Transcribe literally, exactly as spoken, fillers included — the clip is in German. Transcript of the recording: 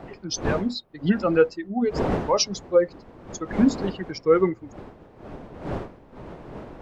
Artensterbens beginnt an der T U jetzt ein Forschungsprojekt zur künstlichen Bestäubung von Vögeln.